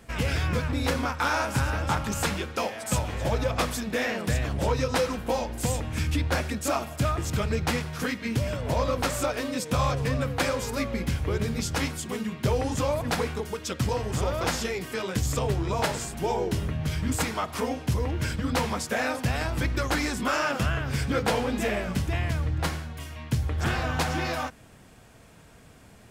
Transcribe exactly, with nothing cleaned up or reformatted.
Look me in my eyes, I can see your thoughts, all your ups and downs, all your little faults. Keep acting tough, it's gonna get creepy. All of a sudden you starting to feel sleepy. But in these streets when you doze off, you wake up with your clothes off, ashamed, feeling so lost. Whoa, you see my crew, you know my style. Victory is mine, you're going down.